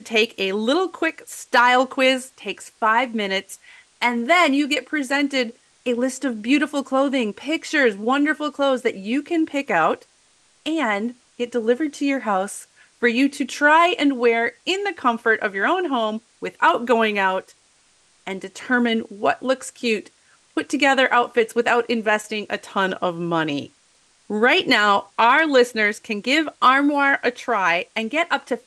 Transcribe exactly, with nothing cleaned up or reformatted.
take a little quick style quiz, takes five minutes, and then you get presented a list of beautiful clothing, pictures, wonderful clothes that you can pick out and get delivered to your house for you to try and wear in the comfort of your own home without going out, and determine what looks cute, put together outfits without investing a ton of money. Right now, our listeners can give Armoire a try and get up to